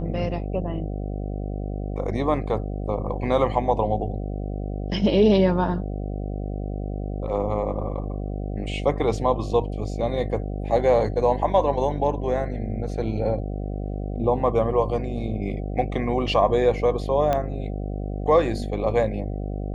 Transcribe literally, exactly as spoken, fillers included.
امبارح كده يعني. تقريبا كانت أغنية لمحمد رمضان. ايه هي بقى؟ آه مش فاكر اسمها بالظبط، بس يعني كانت حاجة كده. ومحمد رمضان برضو يعني من الناس اللي اللي هم بيعملوا أغاني ممكن نقول شعبية شوية، بس هو يعني كويس في الأغاني يعني.